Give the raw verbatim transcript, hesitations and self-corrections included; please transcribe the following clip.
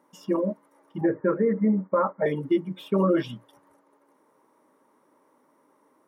qui ne se résume pas à une déduction logique.